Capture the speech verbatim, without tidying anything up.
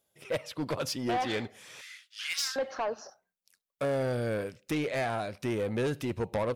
kan jeg sgu godt sige irriterende. Yes. Lidt træls. Øh, det er det er med, det er på bånd og